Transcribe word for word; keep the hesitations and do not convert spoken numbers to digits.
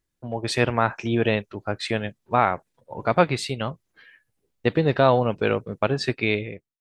como que ser más libre en tus acciones. Va, o capaz que sí, ¿no? Depende de cada uno, pero me parece que